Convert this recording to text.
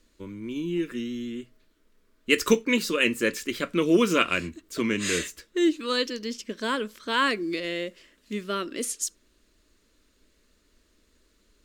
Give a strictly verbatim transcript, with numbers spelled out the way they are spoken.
Oh, Miri. Jetzt guck nicht so entsetzt. Ich habe eine Hose an, zumindest. Ich wollte dich gerade fragen, ey. Wie warm ist es